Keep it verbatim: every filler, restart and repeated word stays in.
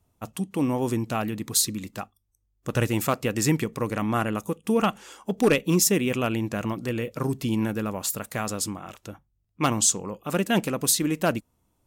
ha tutto un nuovo ventaglio di possibilità. Potrete infatti ad esempio programmare la cottura oppure inserirla all'interno delle routine della vostra casa smart. Ma non solo, avrete anche la possibilità di